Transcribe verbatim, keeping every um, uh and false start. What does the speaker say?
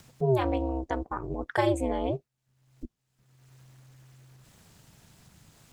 Nhà mình tầm khoảng một cây gì đấy.